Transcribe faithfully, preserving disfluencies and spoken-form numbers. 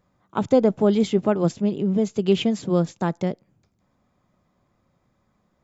After the police report was made investigations were started